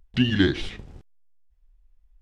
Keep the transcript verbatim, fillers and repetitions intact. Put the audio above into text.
Delish.